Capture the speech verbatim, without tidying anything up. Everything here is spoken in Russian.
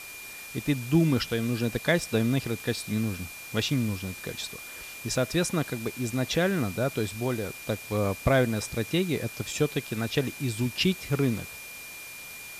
И ты думаешь, что им нужно это качество, а им нахер это качество не нужно. Вообще не нужно это качество. И, соответственно, как бы изначально, да, то есть более так правильная стратегия, это все-таки вначале изучить рынок.